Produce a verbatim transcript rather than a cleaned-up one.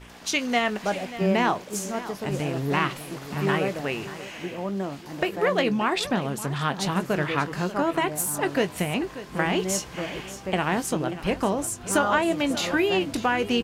Watching them again, melt and they laugh maniacally. But really, marshmallows and hot chocolate or hot cocoa, that's a good thing, right? And I also love pickles. So I am intrigued by the